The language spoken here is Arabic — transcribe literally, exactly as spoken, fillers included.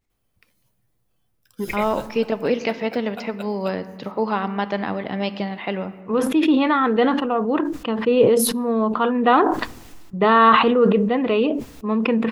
اه اوكي، طب وايه الكافيهات اللي بتحبوا تروحوها عامة او الاماكن الحلوة؟ بصي، في هنا عندنا في العبور كافيه اسمه كالم داون. ده حلو جدا، رايق، ممكن